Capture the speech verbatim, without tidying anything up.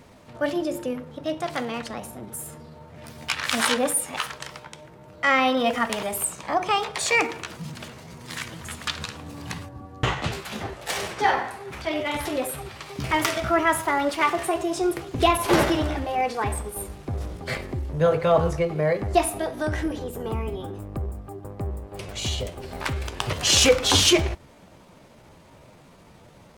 What did he just do? He picked up a marriage license. Can I see this? I need a copy of this. Okay, sure. Joe, Joe, you gotta see this. I was at the courthouse filing traffic citations. Guess who's getting a marriage license? Billy Colvin's getting married? Yes, but look who he's marrying. Shit. Shit, shit!